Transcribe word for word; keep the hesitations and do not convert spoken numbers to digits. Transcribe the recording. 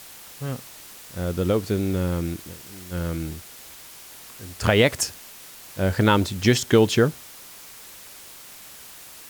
Ja. Uh, er loopt een, um, een, um, een traject uh, genaamd Just Culture.